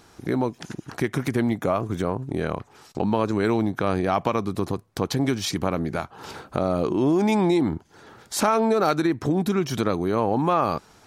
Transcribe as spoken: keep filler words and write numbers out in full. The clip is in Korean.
이게 뭐 그게 그렇게 됩니까? 그죠? 예. 엄마가 좀 외로우니까 예, 아빠라도 더, 더, 더 챙겨주시기 바랍니다. 아, 은익님, 사 학년 아들이 봉투를 주더라고요. 엄마,